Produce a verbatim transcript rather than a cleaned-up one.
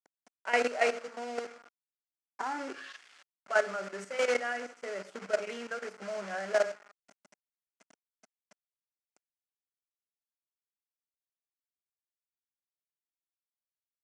hay, hay como um, palmas de cera y se ve súper lindo, que es como una de las